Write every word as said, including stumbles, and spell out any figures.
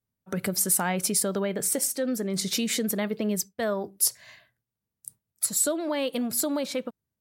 fabric of society. So the way that systems and institutions and everything is built to some way, in some way, shape, or